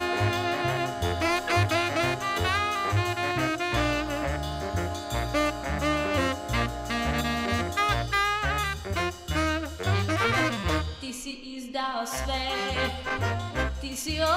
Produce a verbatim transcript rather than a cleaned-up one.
Ti si izdao sve, ti si